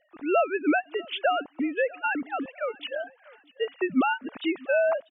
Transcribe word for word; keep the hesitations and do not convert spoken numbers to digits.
Below is a message starts music. I'm Gabby Culture. This is Master G first.